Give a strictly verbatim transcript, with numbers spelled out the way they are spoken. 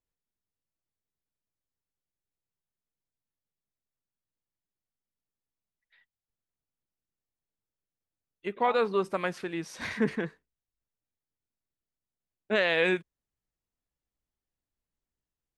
E qual das duas tá mais feliz? É,